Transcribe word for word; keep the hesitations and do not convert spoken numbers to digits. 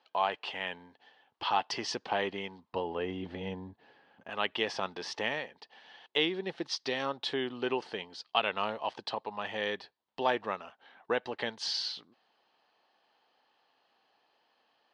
I can participate in, believe in, and I guess understand. Even if it's down to little things. I don't know, off the top of my head, Blade Runner, Replicants,